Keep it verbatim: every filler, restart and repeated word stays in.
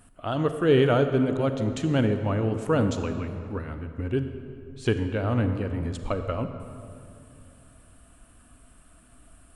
I'm afraid I've been neglecting too many of my old friends lately, Rand admitted, sitting down and getting his pipe out.